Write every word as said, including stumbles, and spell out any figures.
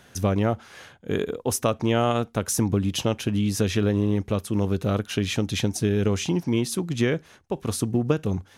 wyzwania. Ostatnia, tak symboliczna, czyli zazielenienie placu Nowy Targ, sześćdziesiąt tysięcy roślin w miejscu, gdzie po prostu był beton.